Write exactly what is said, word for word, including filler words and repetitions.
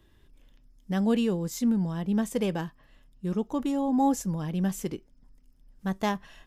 名残を惜しむもありますれば、喜びを申すもありまする。また、